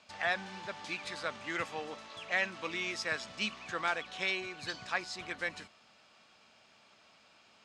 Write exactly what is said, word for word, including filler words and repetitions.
And the beaches are beautiful, and Belize has deep, dramatic caves, enticing adventures.